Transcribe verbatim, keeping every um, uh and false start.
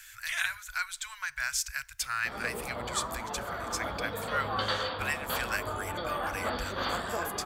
Yeah, I was I was doing my best at the time. I think I would do some things differently the second time through, but I didn't feel that great about what I had done when I left.